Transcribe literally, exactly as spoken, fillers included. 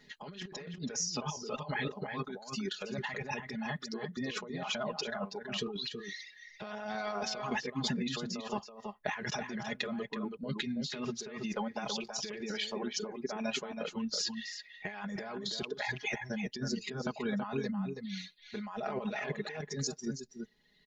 هو مش بيتعبني، بس الصراحه بيبقى طعمه حلو طعمه حلو كتير، فلازم حاجه تهدي معاك تقعد الدنيا شويه، عشان قلت لك انا ما باكلش رز. فالصراحه محتاج مثلا ايه شويه سلطه، حاجه تهدي معاك الكلام ده كله. ممكن سلطه زبادي، لو انت عارف سلطه الزبادي يا باشا، فاول زبادي كده عليها شويه بقدونس، يعني ده بص بتبقى حته حته ثانيه، بتنزل كده تاكل يا معلم معلم بالمعلقه ولا حاجه كده، تنزل